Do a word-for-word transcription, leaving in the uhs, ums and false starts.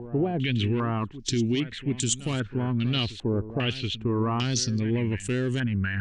The wagons were out for two weeks, which is quite long enough for a crisis to arise in the love affair of any man.